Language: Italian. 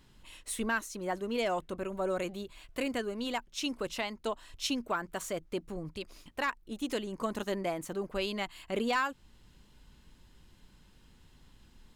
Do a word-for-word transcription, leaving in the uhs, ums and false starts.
sui massimi dal duemilaotto per un valore di trentaduemilacinquecentocinquantasette punti. Tra i titoli in controtendenza, dunque in rialzo,